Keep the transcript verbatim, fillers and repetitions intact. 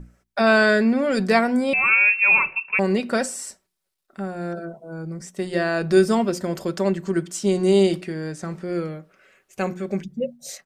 Euh, nous, le dernier en Écosse. Euh, donc c'était il y a deux ans parce qu'entre-temps, du coup, le petit est né et que c'est un peu, euh, c'était un peu compliqué.